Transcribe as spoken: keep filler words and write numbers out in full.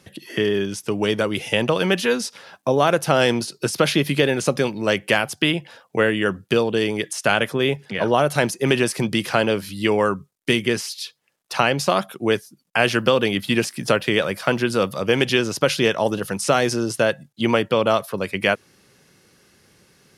is the way that we handle images. A lot of times, especially if you get into something like Gatsby, where you're building it statically, yeah. a lot of times images can be kind of your biggest time suck with as you're building. If you just start to get like hundreds of, of images, especially at all the different sizes that you might build out for like a Gatsby.